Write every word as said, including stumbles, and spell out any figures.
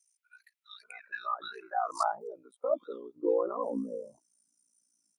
I could not get it out of my head. Something was going on there.